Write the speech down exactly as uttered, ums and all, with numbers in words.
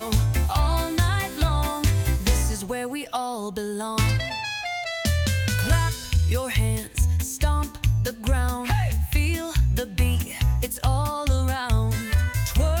all night long. This is where we all belong. Clap your hands, stomp the ground, hey! Feel the beat, it's all